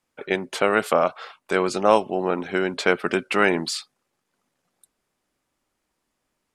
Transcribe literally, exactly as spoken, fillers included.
In Tarifa there was an old woman who interpreted dreams.